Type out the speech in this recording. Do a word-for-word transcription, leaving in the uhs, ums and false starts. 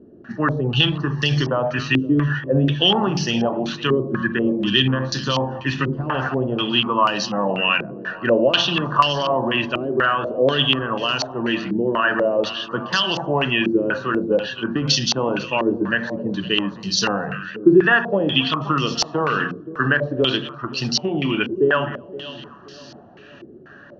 forcing him to think about this issue. And the only thing that will stir up the debate within Mexico is for California to legalize marijuana. You know, Washington and Colorado raised eyebrows, Oregon and Alaska raising more eyebrows, but California is uh, sort of the, the big chinchilla as far as the Mexican debate is concerned. Because at that point, it becomes sort of absurd for Mexico to continue with a failed